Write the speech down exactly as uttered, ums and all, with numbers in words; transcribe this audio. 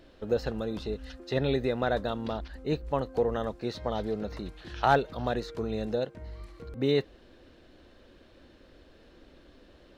પ્રદર્શન મળ્યું છે, જેના લીધે અમારા ગામમાં એક પણ કોરોનાનો કેસ પણ આવ્યો નથી. હાલ અમારી સ્કૂલની અંદર બે